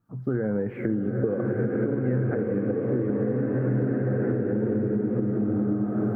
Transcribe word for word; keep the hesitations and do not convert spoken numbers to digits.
自认为是一个中间海军的自由